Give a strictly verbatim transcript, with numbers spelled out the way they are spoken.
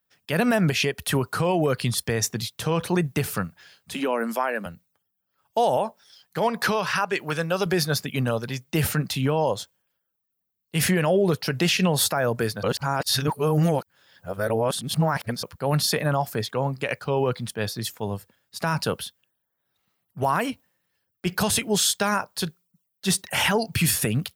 Get a membership to a co-working space that is totally different to your environment. Or go and cohabit with another business that you know that is different to yours. If you're an older traditional style business, go and sit in an office, go and get a co-working space that is full of startups. Why? Because it will start to just help you think